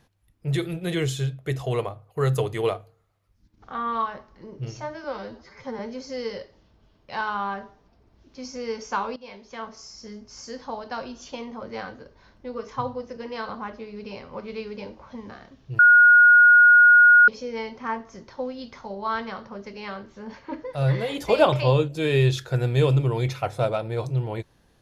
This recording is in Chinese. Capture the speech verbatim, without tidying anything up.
你就那就是被偷了嘛，或者走丢了。啊，嗯，嗯，像这种可能就是啊、就是少一点，像十十头到一千头这样子。如果超过这个量的话，就有点，我觉得有点困难。有些人他只偷一头啊两头这个样子，呃，那一头两头，可以可以。对，可能没有那么容易查出来吧，没有那么容易。